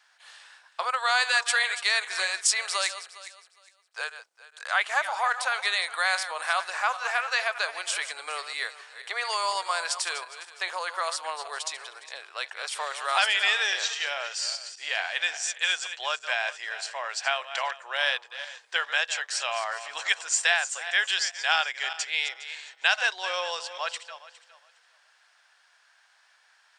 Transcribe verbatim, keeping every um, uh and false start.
I'm gonna ride that train again because it seems like that I have a hard time getting a grasp on how the, how the, how do they have that win streak in the middle of the year? Give me Loyola minus two. I think Holy Cross is one of the worst teams in the like as far as roster. I mean, it is just yeah, it is it is a bloodbath here as far as how dark red their metrics are. If you look at the stats, like they're just not a good team. Not that Loyola is much.